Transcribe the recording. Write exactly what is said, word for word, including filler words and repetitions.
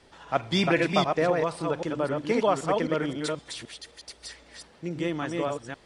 A Bíblia de papel, eu gosto daquele barulho. Quem gosta daquele barulho? Ninguém mais gosta.